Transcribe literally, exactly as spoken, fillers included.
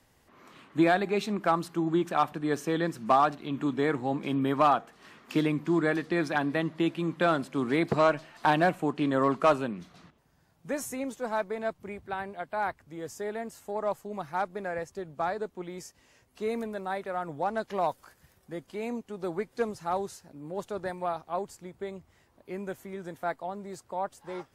The allegation comes two weeks after the assailants barged into their home in Mewat, killing two relatives and then taking turns to rape her and her fourteen-year-old cousin. This seems to have been a pre-planned attack. The assailants, four of whom have been arrested by the police, came in the night around one o'clock. They came to the victim's house, and most of them were out sleeping in the fields. In fact, on these cots, they